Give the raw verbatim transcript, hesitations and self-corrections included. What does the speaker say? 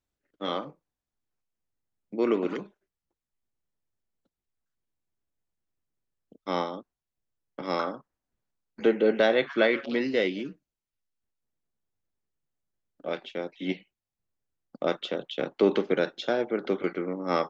हाँ, बोलो बोलो। हाँ हाँ, डायरेक्ट फ्लाइट मिल जाएगी। अच्छा ये, अच्छा अच्छा, तो तो फिर अच्छा है, फिर तो फिर तो हाँ,